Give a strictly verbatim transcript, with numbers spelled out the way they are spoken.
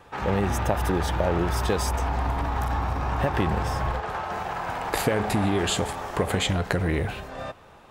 I mean, it's tough to describe. It's just happiness. thirty years of professional career.